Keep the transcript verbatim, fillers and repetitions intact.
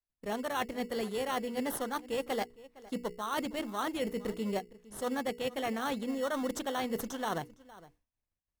ரங்கராட்டினத்துல ஏறாதீங்கன்னு சொன்னா கேக்கல. இப்ப பாதி பேர் வாந்தி எடுத்துட்டு இருக்கீங்க. சொன்னதை கேக்கலன்னா இன்னையோட முடிச்சுக்கலாம் இந்த சுற்றுலாவை.